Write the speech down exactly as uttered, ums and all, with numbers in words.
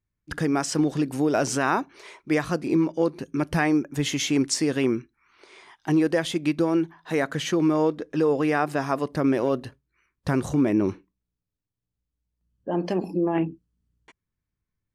התקיימה סמוך לגבול עזה, ביחד עם עוד מאתיים ושישים צעירים. אני יודע שגדעון היה קשור מאוד לאוריה ואהב אותה מאוד. תנחומנו. גם תנחומי.